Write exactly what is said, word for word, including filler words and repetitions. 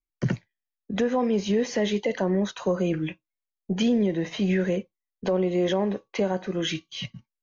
Devant mes yeux s'agitait un monstre horrible, digne de figurer dans les légendes tératologiques.